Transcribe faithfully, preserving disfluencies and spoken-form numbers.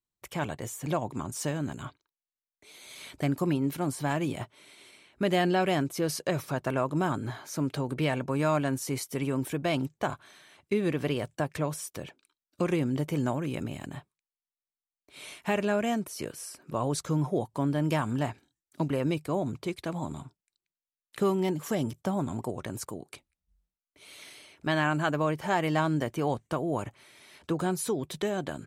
kallades Lagmanssönerna. Den kom in från Sverige med den Laurentius östgötalagman som tog Bjällbojarlens syster jungfru Bengta ur Vreta kloster och rymde till Norge med henne. Herr Laurentius var hos kung Håkon den gamle och blev mycket omtyckt av honom. Kungen skänkte honom gårdens skog. Men när han hade varit här i landet i åtta år dog han sotdöden